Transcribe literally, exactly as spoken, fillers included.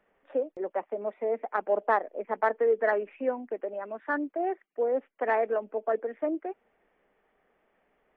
lo que hacemos es aportar esa parte de tradición que teníamos antes, pues traerla un poco al presente.